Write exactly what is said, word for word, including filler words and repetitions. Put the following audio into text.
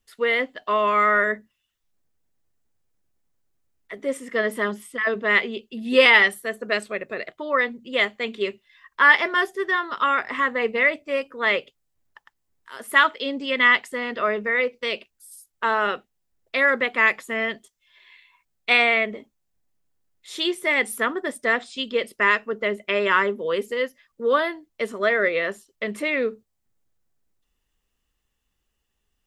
with are, this is going to sound so bad. Yes, that's the best way to put it. Foreign. Yeah, thank you. Uh, and most of them are have a very thick, like, uh, South Indian accent or a very thick uh, Arabic accent. And she said some of the stuff she gets back with those A I voices, one, is hilarious. And two,